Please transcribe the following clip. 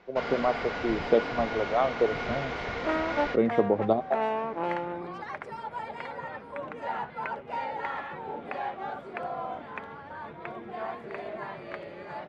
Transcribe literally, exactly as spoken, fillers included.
Uma temática que você acha mais legal, interessante, pra gente abordar?